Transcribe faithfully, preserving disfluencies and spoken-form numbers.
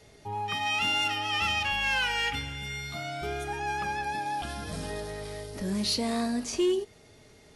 多少情